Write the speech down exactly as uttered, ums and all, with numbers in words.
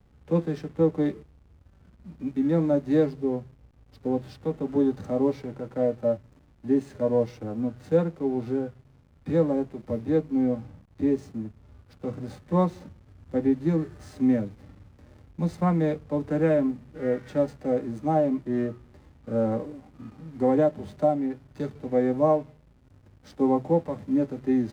Кто-то еще только имел надежду, что вот что-то будет хорошее, какая-то весть хорошая. Но церковь уже пела эту победную песню, что Христос победил смерть. Мы с вами повторяем э, часто и знаем, и э, говорят устами тех, кто воевал, что в окопах нет атеистов.